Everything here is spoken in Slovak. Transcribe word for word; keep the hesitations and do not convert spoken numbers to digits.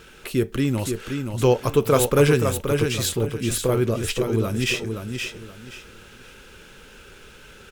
je prínos, je prínos do, a to teraz preženie, toto číslo je spravidla ešte oveľa nižšie.